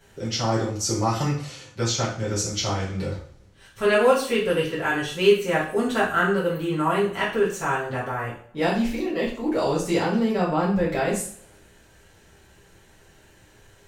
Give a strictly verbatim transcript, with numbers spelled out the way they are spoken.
Entscheidung zu machen. Das scheint mir das Entscheidende. Von der Wall Street berichtet Anne Schwedt, sie hat unter anderem die neuen Apple-Zahlen dabei. Ja, die fielen echt gut aus. Die Anleger waren begeistert.